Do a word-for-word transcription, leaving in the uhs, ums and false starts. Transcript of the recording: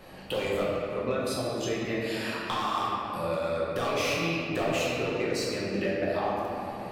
To je velký problém samozřejmě. A e, další, další krok je ve směru k D P H.